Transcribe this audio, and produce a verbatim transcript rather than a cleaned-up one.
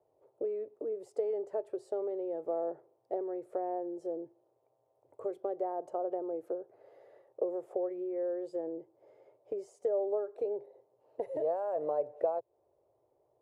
we, we've stayed in touch with so many of our Emory friends, and of course my dad taught at Emory for over forty years, and he's still lurking. Yeah, and my gosh.